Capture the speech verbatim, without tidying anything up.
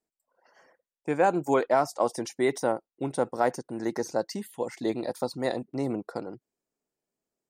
Wir werden wohl erst aus den später unterbreiteten Legislativvorschlägen etwas mehr entnehmen können.